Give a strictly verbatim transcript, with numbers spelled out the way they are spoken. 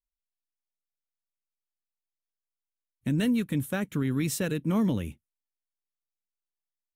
And then you can factory reset it normally.